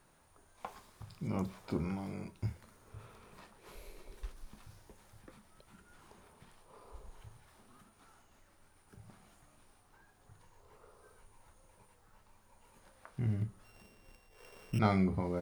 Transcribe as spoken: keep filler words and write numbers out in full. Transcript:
Nocturno. हम्म, नंग हो गए।